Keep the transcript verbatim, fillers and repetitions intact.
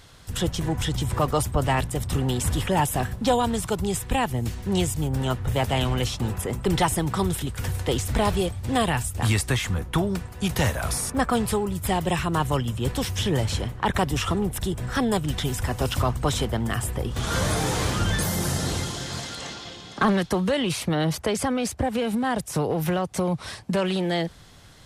Sprzeciwu przeciwko gospodarce w trójmiejskich lasach. Działamy zgodnie z prawem, niezmiennie odpowiadają leśnicy. Tymczasem konflikt w tej sprawie narasta. Jesteśmy tu i teraz. Na końcu ulicy Abrahama w Oliwie, tuż przy lesie. Arkadiusz Chomicki, Hanna Wilczyńska-Toczko po siedemnastej. A my tu byliśmy w tej samej sprawie w marcu u wlotu Doliny